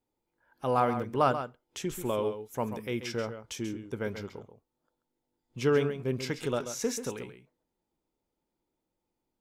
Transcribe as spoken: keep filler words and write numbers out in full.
allowing the blood to flow from the atria to the ventricle. During ventricular systole,